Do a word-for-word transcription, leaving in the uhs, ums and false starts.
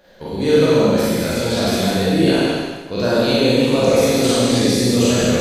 Cubierto con precipitaciones al final del día. Cota de nieve mil cuatrocientos a mil seiscientos metros.